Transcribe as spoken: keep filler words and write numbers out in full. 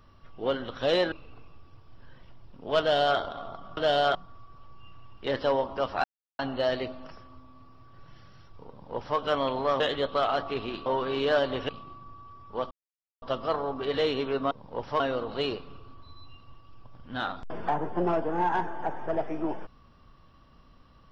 والخير ولا ولا يتوقف عن ذلك. وفقنا الله فعل طاعته أو إياه لفعله والتقرب إليه بما وفق يرضيه. نعم. أهل السنة والجماعة السلفيون